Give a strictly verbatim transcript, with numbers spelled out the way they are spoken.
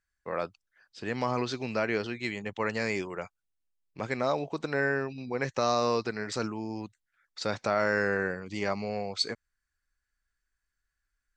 ¿verdad? Sería más algo secundario eso y que viene por añadidura. Más que nada busco tener un buen estado, tener salud, o sea, estar, digamos,